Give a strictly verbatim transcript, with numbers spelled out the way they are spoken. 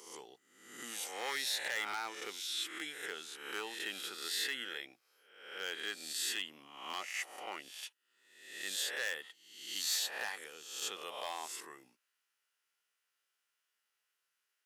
whose voice came out of speakers built into the ceiling. There didn't seem much point. Instead, he staggered to the bathroom.